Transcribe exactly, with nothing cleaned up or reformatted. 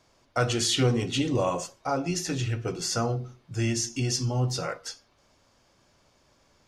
Adicione D-Love à lista de reprodução This Is Mozart.